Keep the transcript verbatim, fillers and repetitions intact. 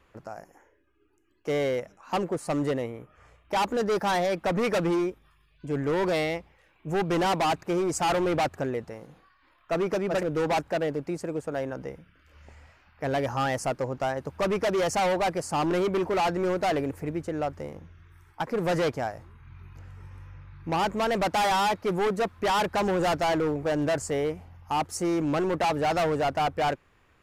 पड़ता है कि हम कुछ समझे नहीं। क्या आपने देखा है कभी कभी जो लोग हैं वो बिना बात के ही इशारों में ही बात कर लेते हैं। कभी कभी बच्चे दो बात कर रहे हैं तो तीसरे को सुनाई ना दे, कहने लगे हाँ ऐसा तो होता है। तो कभी कभी ऐसा होगा कि सामने ही बिल्कुल आदमी होता है लेकिन फिर भी चिल्लाते हैं। आखिर वजह क्या है? महात्मा ने बताया कि वो जब प्यार कम हो जाता है लोगों के अंदर से, आपसी मनमुटाव ज़्यादा हो जाता है, प्यार